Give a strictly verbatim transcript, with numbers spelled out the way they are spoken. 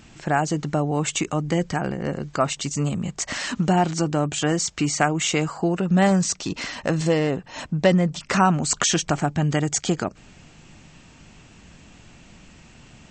Frazy dbałości o detal gości z Niemiec. Bardzo dobrze spisał się chór męski w Benedicamus Krzysztofa Pendereckiego.